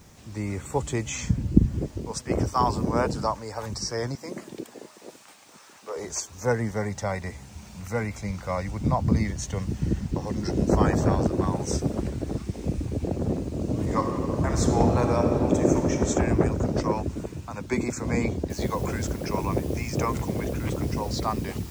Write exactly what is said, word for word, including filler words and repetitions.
The footage will speak a thousand words without me having to say anything. But it's very, very tidy. Very clean car. You would not believe it's done one hundred and five thousand miles. You've got M Sport leather, multi-function steering wheel control, and a biggie for me is you've got cruise control on it. These don't come with cruise control standard.